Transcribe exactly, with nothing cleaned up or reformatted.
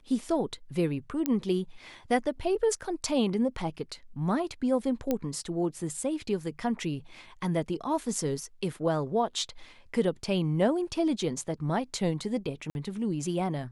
He thought, very prudently, that the papers contained in the packet might be of importance towards the safety of the country, and that the officers, if well watched, could obtain no intelligence that might turn to the detriment of Louisiana.